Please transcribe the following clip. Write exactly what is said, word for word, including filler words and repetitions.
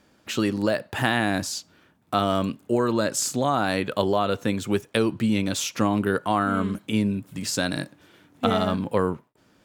actually let pass um, or let slide a lot of things without being a stronger arm mm. in the Senate yeah. um, or